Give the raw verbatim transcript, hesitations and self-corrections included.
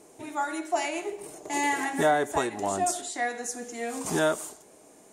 We've already played, and I'm very yeah, I excited played to once. Show, share this with you. Yep.